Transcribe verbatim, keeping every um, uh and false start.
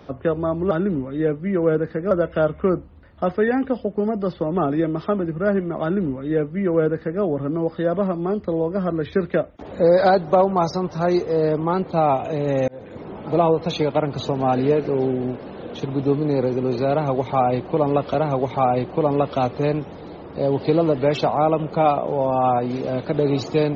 habka maamul caalami ayaa V O A da kaga wada qaarkood afayeenka xukuumadda Soomaaliya Maxamed Ibraahim Macalimi ayaa V O A da kaga warramay waxyaabaha maanta looga hadlay shirka aad baa u mahadsan tahay maanta golaha tashiga qaranka Soomaaliyeed oo shir gudoominaya ra'iisul wasaaraha waxa ay kulan la qaraha waxa ay kulan la qaateen wakiilada beesha caalamka oo ay ka dhageysteen